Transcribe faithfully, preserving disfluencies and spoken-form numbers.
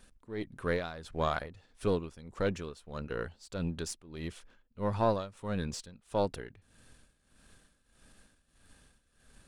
great grey eyes wide, filled with incredulous wonder, stunned disbelief. Norhala, for an instant, faltered.